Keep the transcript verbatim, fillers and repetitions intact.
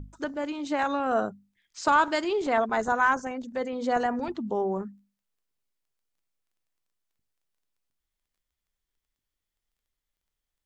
da berinjela, só a berinjela, mas a lasanha de berinjela é muito boa.